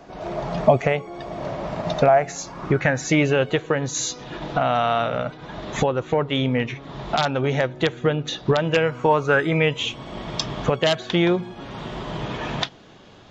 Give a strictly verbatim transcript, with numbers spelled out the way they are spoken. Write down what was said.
Okay, like you can see the difference uh, for the four D image, and we have different render for the image for depth view.